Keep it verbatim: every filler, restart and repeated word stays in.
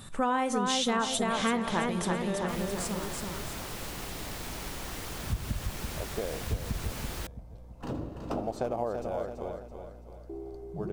Cries and shouts and hand clappings. Okay. Almost had a heart attack. We're